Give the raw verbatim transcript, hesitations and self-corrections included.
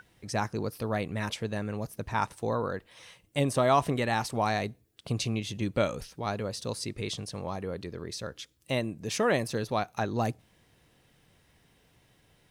exactly what's the right match for them and what's the path forward. And so I often get asked why I continue to do both. Why do I still see patients and why do I do the research? And the short answer is why I like